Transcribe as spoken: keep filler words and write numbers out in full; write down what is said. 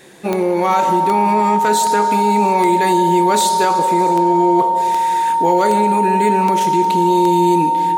واحد فاستقيموا إليه واستغفروه وويل للمشركين